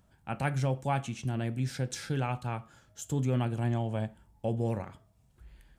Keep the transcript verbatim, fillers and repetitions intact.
a także opłacić na najbliższe trzy lata studio nagraniowe Obora.